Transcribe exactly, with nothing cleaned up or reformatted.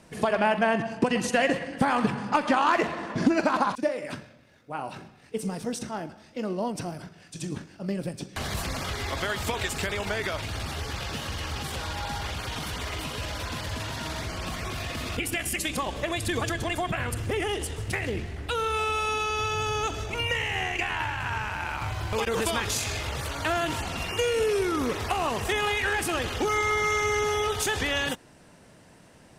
Fight a madman, but instead found a god? Today, wow, it's my first time in a long time to do a main event. A very focused Kenny Omega. He stands six feet tall and weighs two hundred twenty-four pounds. He is Kenny Omega! The winner of this match and new All Elite Wrestling World Champion.